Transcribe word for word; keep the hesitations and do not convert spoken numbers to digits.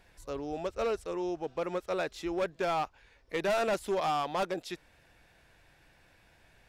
tsaro matsalar tsaro babbar matsala ce wadda idan ana so a magance